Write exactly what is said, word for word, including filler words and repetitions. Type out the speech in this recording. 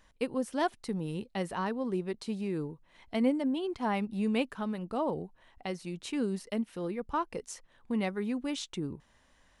It was left to me, as I will leave it to you, and in the meantime you may come and go, as you choose, and fill your pockets, whenever you wish to."